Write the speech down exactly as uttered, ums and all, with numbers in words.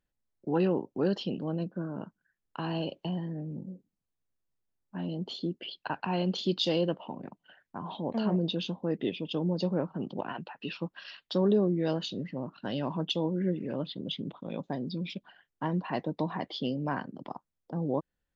我有我有挺多那个 I N I N T P 啊 I N T J 的朋友，然后他嗯们就是会，比如说周末就会有很多安排，比如说周六约了什么什么朋友，然后周日约了什么什么朋友，反正就是安排的都还挺满的吧。